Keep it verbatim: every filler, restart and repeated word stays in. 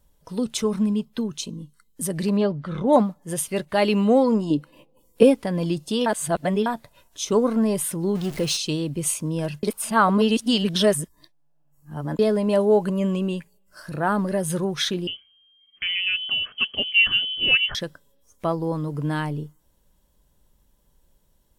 Кло черными тучами. Загремел гром, засверкали молнии. Это налетели сабанят черные слуги Кощея Бессмертия, самые Ильгжез. А белыми огненными храмы разрушили, в полон угнали.